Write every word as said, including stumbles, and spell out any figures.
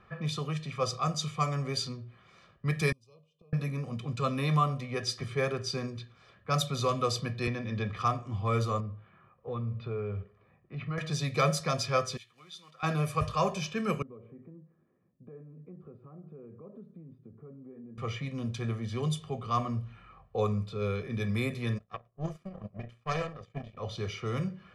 nicht so richtig was anzufangen wissen mit den Selbstständigen und Unternehmern, die jetzt gefährdet sind, ganz besonders mit denen in den Krankenhäusern. Und äh, ich möchte Sie ganz, ganz herzlich grüßen und eine vertraute Stimme rüberschicken, denn interessante Gottesdienste können wir in den verschiedenen Televisionsprogrammen und äh, in den Medien abrufen und mitfeiern. Das finde ich auch sehr schön.